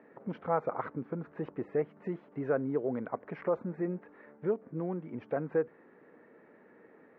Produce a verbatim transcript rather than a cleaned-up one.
In Straße achtundfünfzig bis sechzig die Sanierungen abgeschlossen sind, wird nun die Instandsetzung